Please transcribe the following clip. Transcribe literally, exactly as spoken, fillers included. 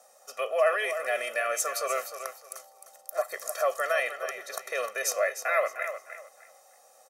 But what I really think I need now is some sort of rocket-propelled grenade. What if we just peel it this way? It's out of me.